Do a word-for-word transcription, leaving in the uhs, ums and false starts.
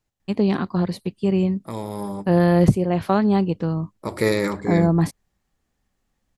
Itu yang aku harus pikirin Oh, eh, si levelnya gitu. oke, oke. Eh, masih